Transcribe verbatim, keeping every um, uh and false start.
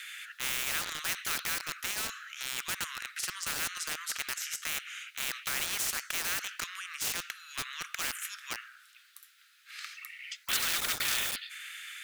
Eh, gran momento acá contigo. Y bueno, empecemos hablando. Sabemos que naciste en París. ¿A qué edad y cómo inició tu amor por el fútbol? Bueno, yo creo que